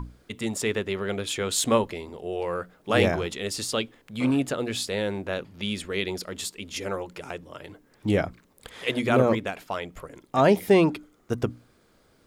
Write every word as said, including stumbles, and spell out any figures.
it didn't say that they were going to show smoking or language. Yeah. And it's just like, you need to understand that these ratings are just a general guideline. Yeah. And you got to you know, read that fine print. I think that the